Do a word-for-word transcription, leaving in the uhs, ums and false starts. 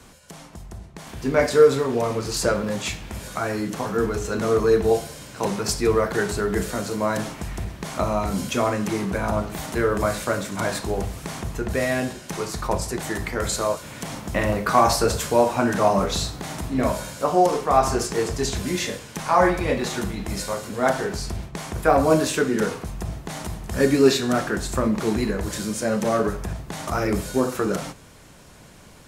D M X zero zero one was a seven inch. I partnered with another label called Bastille Records. They were good friends of mine. Um, John and Gabe Bound, they were my friends from high school. The band was called Stick Figure Carousel, and it cost us twelve hundred dollars. You know, the whole of the process is distribution. How are you gonna distribute these fucking records? I found one distributor, Ebullition Records from Goleta, which is in Santa Barbara. I worked for them.